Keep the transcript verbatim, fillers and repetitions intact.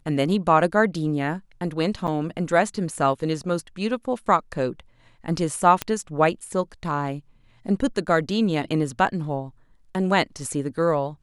and then he bought a gardenia, and went home and dressed himself in his most beautiful frock-coat, and his softest white silk tie, and put the gardenia in his buttonhole, and went to see the girl.